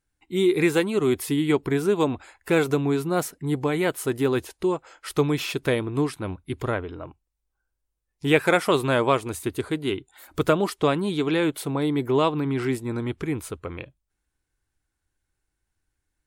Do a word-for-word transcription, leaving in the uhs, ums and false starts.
и резонирует с ее призывом каждому из нас не бояться делать то, что мы считаем нужным и правильным. Я хорошо знаю важность этих идей, потому что они являются моими главными жизненными принципами.